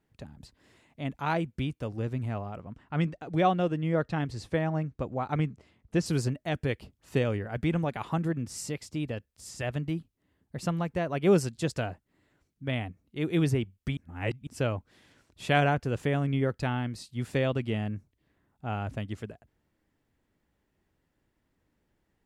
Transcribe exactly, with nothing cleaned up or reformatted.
times. And I beat the living hell out of them. I mean, we all know the New York Times is failing, but why, I mean, this was an epic failure. I beat them like one hundred sixty to seventy or something like that. Like, it was a, just a, man, it, it was a beat. So, shout out to the failing New York Times. You failed again. Uh, thank you for that.